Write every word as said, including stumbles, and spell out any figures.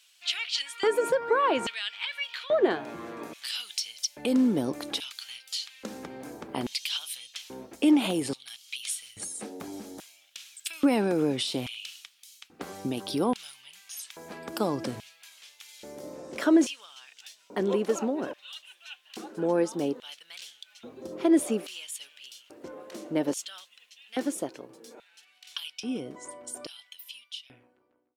Attractions, there's a surprise around every corner. Coated in milk chocolate and covered in hazelnut pieces. Ferrero Rocher. Make your moments golden. Come as you are and leave as more. More is made by the many. Hennessy V S O P. Never stop, never settle. Ideas start.